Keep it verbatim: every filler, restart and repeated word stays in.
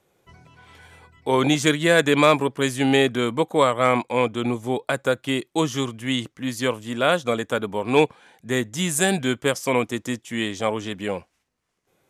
Au Nigeria, des membres présumés de Boko Haram ont de nouveau attaqué aujourd'hui plusieurs villages dans l'état de Borno. Des dizaines de personnes ont été tuées. Jean-Roger Bion.